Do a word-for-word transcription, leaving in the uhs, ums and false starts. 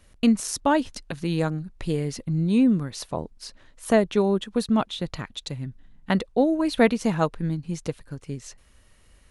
In spite of the young peer's numerous faults, Sir George was much attached to him, and always ready to help him in his difficulties.